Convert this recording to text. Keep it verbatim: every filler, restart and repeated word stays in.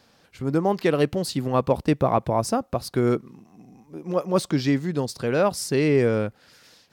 Je me demande quelle réponse ils vont apporter par rapport à ça, parce que moi, moi ce que j'ai vu dans ce trailer, c'est... Euh,